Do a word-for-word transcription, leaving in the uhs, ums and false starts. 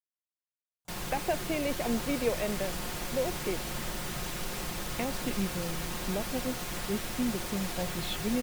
Das erzähle ich am Videoende. Los geht's! Erste Übung: lockeres Twisten bzw. Schwingen.